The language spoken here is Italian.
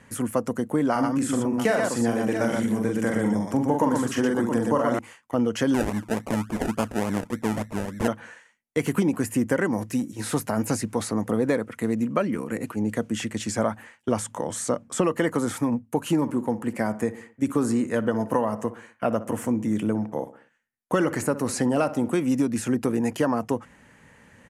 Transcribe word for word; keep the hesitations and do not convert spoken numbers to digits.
sul fatto che quei lampi sono un chiaro segnale dell'arrivo del terremoto, un po' come succede con i temporali quando c'è il lampo con tutti papuano e con la pioggia, e che quindi questi terremoti in sostanza si possano prevedere perché vedi il bagliore e quindi capisci che ci sarà la scossa, solo che le cose sono un pochino più complicate di così e abbiamo provato ad approfondirle un po'. Quello che è stato segnalato in quei video di solito viene chiamato